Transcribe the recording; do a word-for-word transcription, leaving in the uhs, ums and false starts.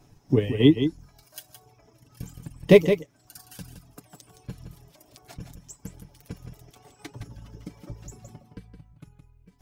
Wait. Take, take it.